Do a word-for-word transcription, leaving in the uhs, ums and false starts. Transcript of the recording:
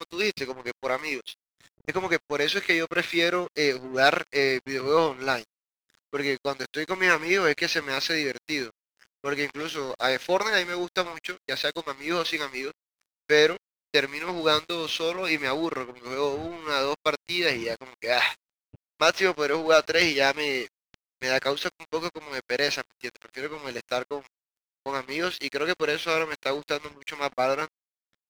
tú dijiste, como que por amigos. Es como que por eso es que yo prefiero eh, jugar eh, videojuegos online. Porque cuando estoy con mis amigos es que se me hace divertido. Porque incluso a Fortnite a mí me gusta mucho, ya sea con amigos o sin amigos, pero termino jugando solo y me aburro, como que juego una, dos partidas y ya como que, ah, máximo podré jugar tres y ya me, me da causa un poco como de pereza, ¿me entiendes? Prefiero como el estar con, con amigos y creo que por eso ahora me está gustando mucho más Valorant,